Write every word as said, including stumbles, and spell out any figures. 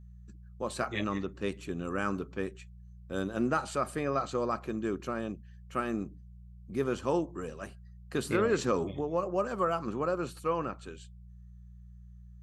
what's happening yeah. on the pitch and around the pitch, and and that's I feel that's all I can do. Try and try and give us hope, really, because there yeah. is hope. Yeah. Whatever happens, whatever's thrown at us,